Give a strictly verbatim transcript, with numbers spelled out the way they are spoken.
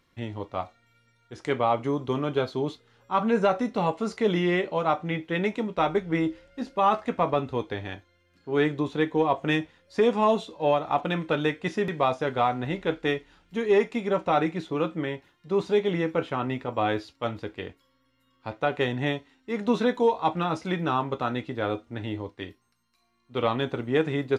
नहीं होता। इसके बावजूद दोनों जासूस अपने ज़ाती तहफ़्फ़ुज़ के लिए और अपनी ट्रेनिंग के मुताबिक भी इस बात के पाबंद होते हैं। वो एक दूसरे को अपने सेफ हाउस और अपने मुतल्लिक किसी भी बात से आगाह नहीं करते जो एक की गिरफ्तारी की सूरत में दूसरे के लिए परेशानी का बायस बन सके। हत्ता कि इन्हें एक दूसरे को अपना असली नाम बताने की इजाज़त नहीं होती। दौरान तरबियत ही